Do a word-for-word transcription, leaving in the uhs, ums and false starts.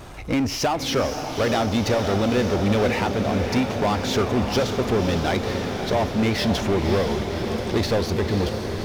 In South Charlotte, right now details are limited, but we know what happened on Deep Rock Circle just before midnight. It's off Nations Ford Road. Police tell us the victim was